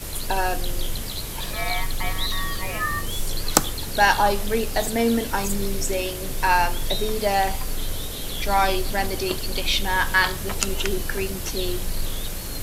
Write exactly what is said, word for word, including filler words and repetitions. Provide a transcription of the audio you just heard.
um, but I re at the moment I'm using um, Aveda Dry Remedy Conditioner and the Fuji Green Tea